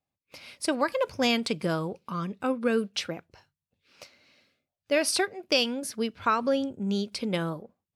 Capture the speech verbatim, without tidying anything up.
So we're going to plan to go on a road trip. There are certain things we probably need to know